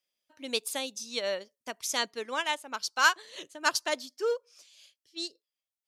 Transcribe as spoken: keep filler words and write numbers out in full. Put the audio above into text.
Le médecin il dit: «Heu, tu as poussé un peu loin là, ça marche pas, ça marche pas du tout». Puis